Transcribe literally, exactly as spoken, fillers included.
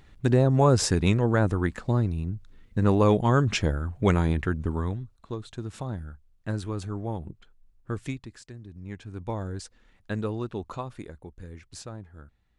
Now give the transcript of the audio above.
Madame was sitting, or rather reclining, in a low armchair when I entered the room, close to the fire, as was her wont, her feet extended near to the bars, and a little coffee equipage beside her.